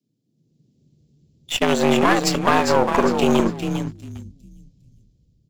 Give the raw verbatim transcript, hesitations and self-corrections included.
Чем занимается Павел Грудинин?